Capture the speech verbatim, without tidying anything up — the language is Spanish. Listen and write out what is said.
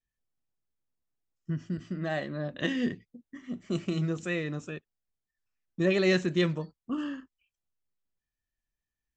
Ay, no. No sé, no sé. Mirá que la di hace tiempo.